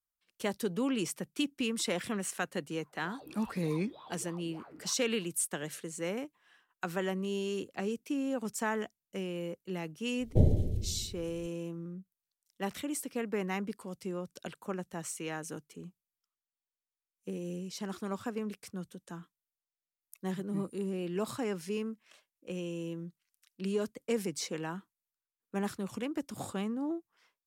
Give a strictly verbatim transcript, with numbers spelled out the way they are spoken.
כי ה-to-do list, הטיפים שייכים לשפת הדיאטה. אוקיי. אז אני, קשה לי להצטרף לזה, אבל אני הייתי רוצה אה, להגיד ש... להתחיל להסתכל בעיניים ביקורתיות על כל התעשייה הזאת, אה, שאנחנו לא חייבים לקנות אותה. אנחנו אה, לא חייבים אה, להיות עבד שלה, ואנחנו יכולים בתוכנו